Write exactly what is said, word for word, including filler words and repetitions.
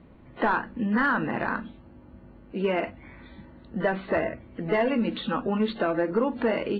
Ta namera je da se delimično unište ove grupe